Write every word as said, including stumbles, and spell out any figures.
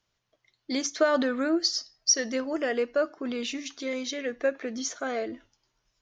L'histoire de Ruth se déroule à l'époque où les juges dirigeaient le peuple d'Israël.